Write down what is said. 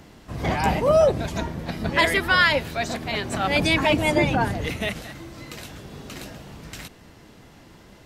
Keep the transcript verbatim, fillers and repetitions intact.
I survived. Wash your pants off. And I didn't break my leg.